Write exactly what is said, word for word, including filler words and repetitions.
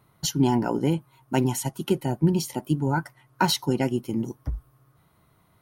Osasunean gaude, baina zatiketa administratiboak asko eragiten du.